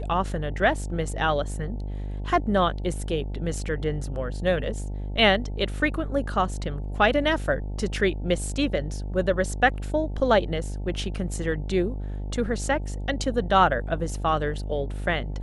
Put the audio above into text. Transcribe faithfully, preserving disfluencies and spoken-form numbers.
often addressed Miss Allison, had not escaped Mister Dinsmore's notice, and it frequently cost him quite an effort to treat Miss Stevens with a respectful politeness which he considered due to her sex and to the daughter of his father's old friend.